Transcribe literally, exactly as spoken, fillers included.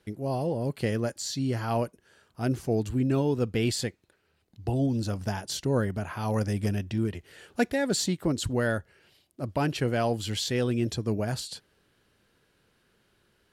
think, well, okay, let's see how it unfolds. We know the basic bones of that story, but how are they going to do it? Like, they have a sequence where a bunch of elves are sailing into the west,